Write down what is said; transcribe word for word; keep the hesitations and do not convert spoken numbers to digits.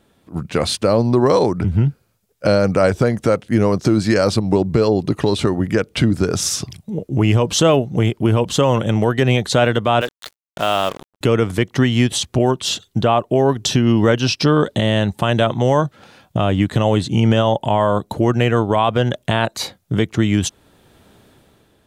just down the road. Mm-hmm. And I think that, you know, enthusiasm will build the closer we get to this. We hope so. We we hope so, and we're getting excited about it. Uh, go to victory youth sports dot org to register and find out more. Uh, you can always email our coordinator, Robin, at Victory Youth.